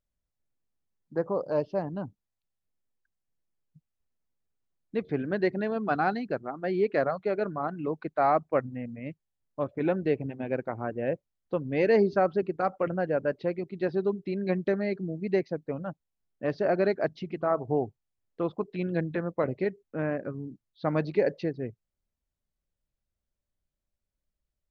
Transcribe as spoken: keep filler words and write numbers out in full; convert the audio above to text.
देखो ऐसा है ना। नहीं, फिल्में देखने में मना नहीं कर रहा, मैं ये कह रहा हूँ कि अगर मान लो किताब पढ़ने में और फिल्म देखने में अगर कहा जाए, तो मेरे हिसाब से किताब पढ़ना ज्यादा अच्छा है, क्योंकि जैसे तुम तीन घंटे में एक मूवी देख सकते हो ना, ऐसे अगर एक अच्छी किताब हो तो उसको तीन घंटे में पढ़ के अ, समझ के अच्छे से।